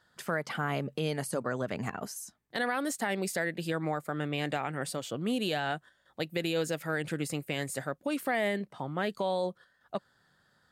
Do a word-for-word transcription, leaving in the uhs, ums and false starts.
for a time in a sober living house. And around this time, we started to hear more from Amanda on her social media, like videos of her introducing fans to her boyfriend, Paul Michael.